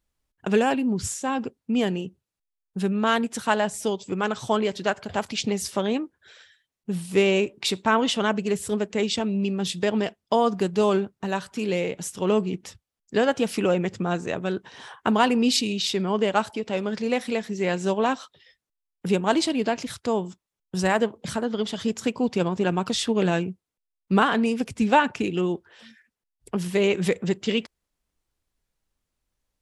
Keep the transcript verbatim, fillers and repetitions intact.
אבל לא היה לי מושג מי אני, ומה אני צריכה לעשות, ומה נכון לי. את יודעת, כתבתי שני ספרים, וכשפעם ראשונה בגיל עשרים ותשע, ממשבר מאוד גדול, הלכתי לאסטרולוגית. לא ידעתי אפילו האמת מה זה, אבל אמרה לי מישהי שמאוד הערכתי אותה, היא אומרת לי, לכי, לכי, זה יעזור לך. והיא אמרה לי שאני יודעת לכתוב. וזה היה אחד הדברים שהכי הצחיקו אותי. אמרתי לה, מה קשור אליי? מה אני וכתיבה, כאילו. ו- ו- ותראי,